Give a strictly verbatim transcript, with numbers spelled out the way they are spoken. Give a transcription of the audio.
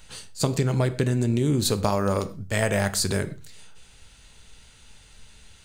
something that might have been in the news about a bad accident.